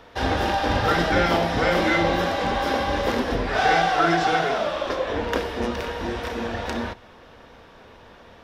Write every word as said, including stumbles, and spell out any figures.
Bring it down, brand new. thirty seconds.